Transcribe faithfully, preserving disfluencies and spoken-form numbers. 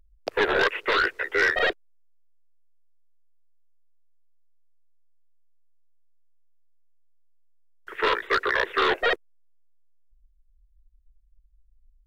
Overwatch target contained. Confirm sector not sterile.